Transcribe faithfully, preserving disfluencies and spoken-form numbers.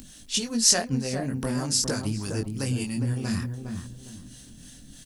She was sitting there in a brown study with it laying in her lap.